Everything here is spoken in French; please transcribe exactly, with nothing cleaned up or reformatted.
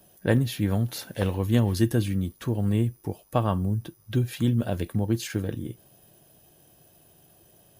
L'année suivante, elle revient aux États-Unis tourner pour Paramount deux films avec Maurice Chevalier.